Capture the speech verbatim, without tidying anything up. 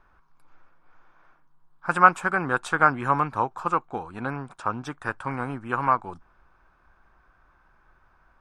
하지만 최근 며칠간 위험은 더욱 커졌고 이는 전직 대통령이 위험하고